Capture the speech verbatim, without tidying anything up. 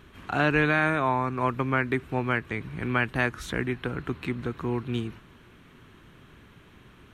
I rely on automatic formatting in my text editor to keep the code neat.